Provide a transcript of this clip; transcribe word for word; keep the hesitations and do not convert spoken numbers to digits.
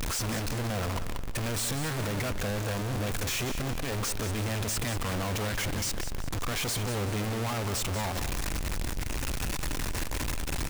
into the meadow, and no sooner had they got there than, like the sheep and the pigs, they began to scamper in all directions, the precious bird being the wildest of all.